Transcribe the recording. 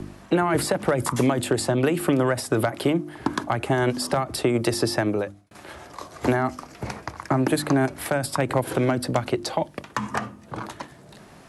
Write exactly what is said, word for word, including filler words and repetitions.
Now I've separated the motor assembly from the rest of the vacuum, I can start to disassemble it. Now I'm just going to first take off the motor bucket top.